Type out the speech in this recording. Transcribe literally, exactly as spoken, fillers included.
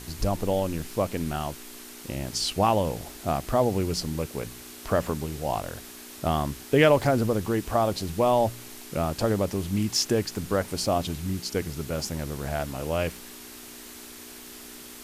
Just dump it all in your fucking mouth and swallow, uh, probably with some liquid, preferably water. Um, they got all kinds of other great products as well. Uh, talking about those meat sticks, the Breakfast Sausage meat stick is the best thing I've ever had in my life.